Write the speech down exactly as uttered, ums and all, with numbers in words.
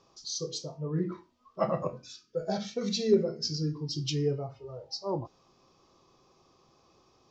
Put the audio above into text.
such that they're equal. But f of g of x is equal to g of f of x. Oh my.